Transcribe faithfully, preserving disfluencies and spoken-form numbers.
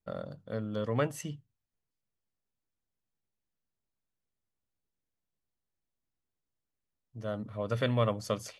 آه، الرومانسي. ده هو ده فيلم ولا مسلسل؟